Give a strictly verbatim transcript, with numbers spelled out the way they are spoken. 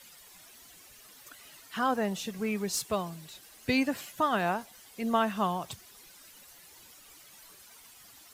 How then should we respond? Be the fire in my heart.